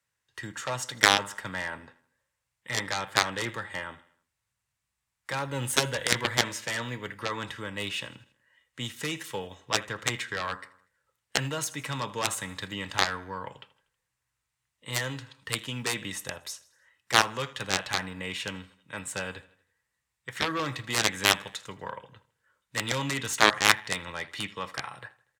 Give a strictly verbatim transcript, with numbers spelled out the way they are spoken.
to trust God's command, and God found Abraham. God then said that Abraham's family would grow into a nation, be faithful like their patriarch, and thus become a blessing to the entire world. And, taking baby steps, God looked to that tiny nation and said, "If you're going to be an example to the world, then you'll need to start acting like people of God.